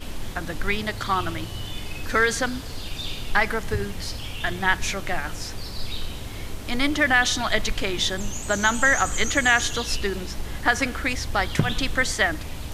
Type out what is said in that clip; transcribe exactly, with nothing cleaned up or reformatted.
and the green economy, tourism, agri-foods, and natural gas. In international education, the number of international students has increased by twenty percent